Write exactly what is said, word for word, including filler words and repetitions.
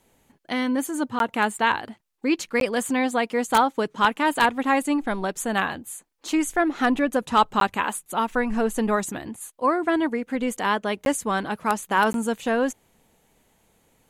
And this is a podcast ad. Reach great listeners like yourself with podcast advertising from Libsyn Ads. Choose from hundreds of top podcasts offering host endorsements, or run a reproduced ad like this one across thousands of shows